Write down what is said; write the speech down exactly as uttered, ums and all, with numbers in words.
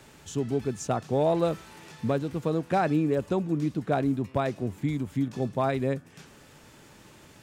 sou boca de sacola, mas eu tô falando carinho, né? É tão bonito o carinho do pai com o filho, filho com o pai, né?